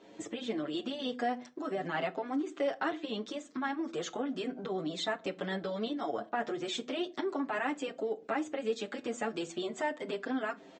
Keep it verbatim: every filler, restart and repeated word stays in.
sprijinul ideii că guvernarea comunistă ar fi închis mai multe școli din două mii șapte până în două mii nouă, patruzeci și trei în comparație cu paisprezece câte s-au desființat de când la